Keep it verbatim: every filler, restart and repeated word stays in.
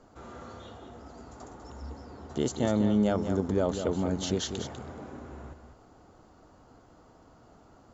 Песня меня влюблялся в мальчишки.